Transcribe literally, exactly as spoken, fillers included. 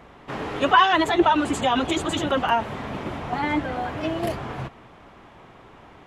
Yung paa, nasaan yung paa mo sis Jam? Mag-change position ko yung paa. One, two, three.